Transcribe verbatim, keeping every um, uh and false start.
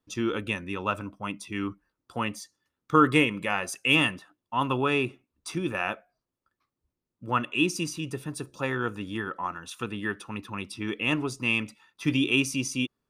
to, again, the eleven point two points per game, guys. And on the way to that, won A C C Defensive Player of the Year honors for the year twenty twenty-two and was named to the A C C